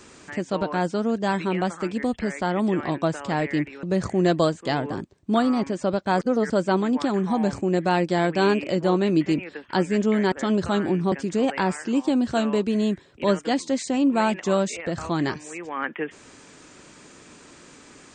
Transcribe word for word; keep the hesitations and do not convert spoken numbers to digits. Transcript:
حساب غذا رو در همبستگی با پسرامون آغاز کردیم به خونه بازگردن. ما این اعتصاب غذا رو تا زمانی که اونها به خونه برگردند ادامه میدیم. از این رو نتیجه میخوایم اونها نتیجه اصلی که میخوایم ببینیم بازگشت شین و جاش به خانه است.